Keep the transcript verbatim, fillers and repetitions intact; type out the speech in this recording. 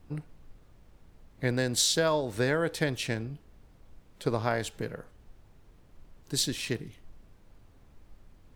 and then sell their attention to the highest bidder. This is shitty.